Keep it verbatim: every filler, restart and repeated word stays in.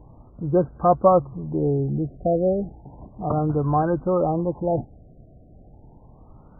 You just pop out the discover around the monitor and the cluster.